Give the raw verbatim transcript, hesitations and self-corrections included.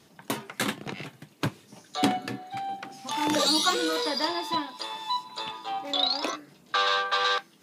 他の他のただなさん。